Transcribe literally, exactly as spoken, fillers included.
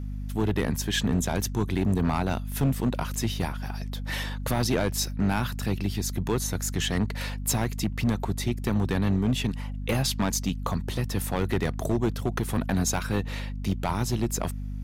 wurde der inzwischen in Salzburg lebende Maler fünfundachtzig Jahre alt. Quasi als nachträgliches Geburtstagsgeschenk zeigt die Pinakothek der Modernen München erstmals die komplette Folge der Probedrucke von einer Sache, die Baselitz auf